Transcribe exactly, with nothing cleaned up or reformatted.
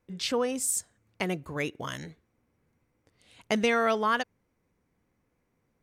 Good choice and a great one. And there are a lot of